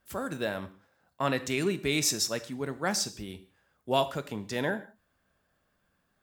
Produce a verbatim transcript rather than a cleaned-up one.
refer to them on a daily basis like you would a recipe while cooking dinner,